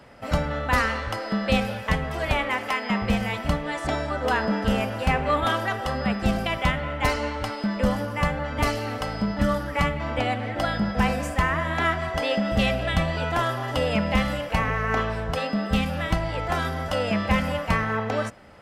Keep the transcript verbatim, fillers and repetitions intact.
บางเป็นอันผู้แลละกันละเป็นอายุมาสูงรวมเกียรติแย่บ่หอมแล้วคุณมาคิดกระดันดันดวงดันดันดวงดันเดินล่วงไปสาเด็กเห็นไหมท้องเก็บกันนิกาเด็กเห็นไหมท้องเก็บกันนิกา